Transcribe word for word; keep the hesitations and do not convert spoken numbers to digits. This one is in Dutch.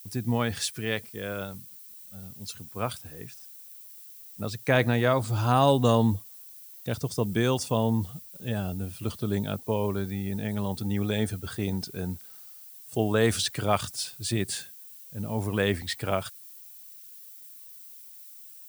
wat dit mooie gesprek uh, uh, ons gebracht heeft. En als ik kijk naar jouw verhaal, dan krijg ik toch dat beeld van ja, de vluchteling uit Polen die in Engeland een nieuw leven begint en vol levenskracht zit en overlevingskracht.